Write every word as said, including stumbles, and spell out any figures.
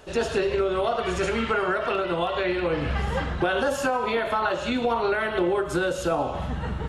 Just to, you know, the water was just a wee bit of ripple in the water, you know. And, well, this song here, fellas, you want to learn the words of this song.